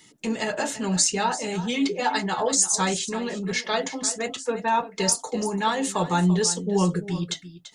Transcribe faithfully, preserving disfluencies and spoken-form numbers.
Im Eröffnungsjahr erhielt er eine Auszeichnung im Gestaltungswettbewerb des Kommunalverbandes Ruhrgebiet.